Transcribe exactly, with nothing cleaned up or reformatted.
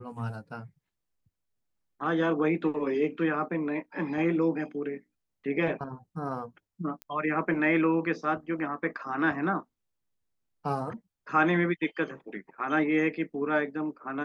मारा था। हाँ यार, वही तो। एक तो यहाँ पे नए नए लोग हैं पूरे, ठीक है। हाँ हाँ हाँ, और यहाँ पे नए लोगों के साथ जो यहाँ पे खाना है ना, हाँ। खाने में भी दिक्कत है पूरी। खाना ये है कि पूरा एकदम खाना